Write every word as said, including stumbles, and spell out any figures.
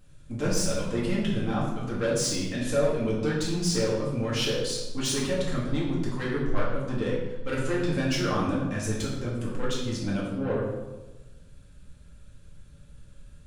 Thus settled, they came to the mouth of the Red Sea, and fell in with thirteen sail of more ships, which they kept company with the greater part of the day, but afraid to venture on them, as they took them for Portuguese men of war.